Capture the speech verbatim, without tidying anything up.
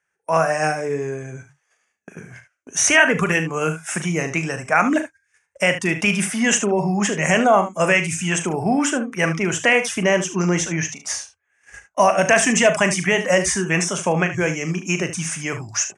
og er, øh, øh, ser det på den måde, fordi jeg er en del af det gamle, at øh, det er de fire store huse, det handler om. Og hvad er de fire store huse? Jamen, det er jo stats, finans, udenrigs og justits. Og, og der synes jeg principielt altid, at Venstres formand hører hjemme i et af de fire huse.